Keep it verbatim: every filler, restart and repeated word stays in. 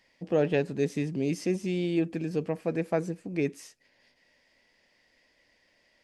o projeto desses mísseis e utilizou para poder fazer foguetes.